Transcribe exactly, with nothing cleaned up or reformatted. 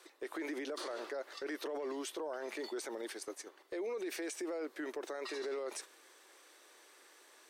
e quindi Villafranca ritrova lustro anche in queste manifestazioni. È uno dei festival più importanti a livello nazionale.